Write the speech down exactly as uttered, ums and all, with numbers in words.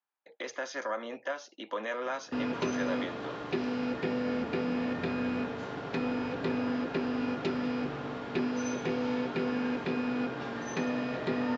estas herramientas y ponerlas en funcionamiento.